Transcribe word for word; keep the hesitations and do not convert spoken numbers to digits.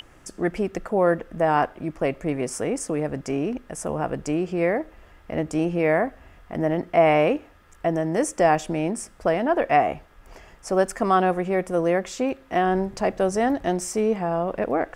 repeat the chord that you played previously. So we have a D, so we'll have a D here, and a D here, and then an A, and then this dash means play another A. So let's come on over here to the lyric sheet and type those in and see how it works.